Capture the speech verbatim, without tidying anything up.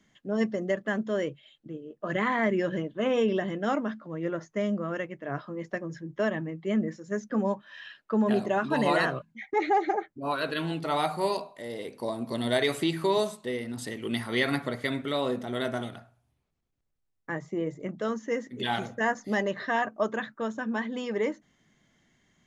no depender tanto de, de horarios, de reglas, de normas, como yo los tengo ahora que trabajo en esta consultora, ¿me entiendes? O sea, es como, como claro, mi trabajo anhelado. Ahora, ahora tenemos un trabajo eh, con, con horarios fijos, de, no sé, lunes a viernes, por ejemplo, de tal hora a tal hora. Así es. Entonces, claro. quizás manejar otras cosas más libres